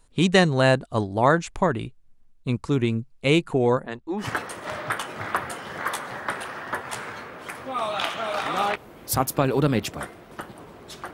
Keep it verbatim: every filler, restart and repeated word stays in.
He then led a large party, including A. Corps and Uzi. Satzball oder Matchball?